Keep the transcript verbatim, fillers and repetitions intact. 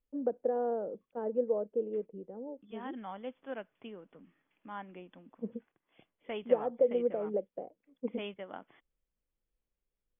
Batra Kargil war के लिए थी ना वो। यार नॉलेज तो रखती हो तुम, मान गई तुमको। सही जवाब, याद करने में टाइम लगता है। सही जवाब।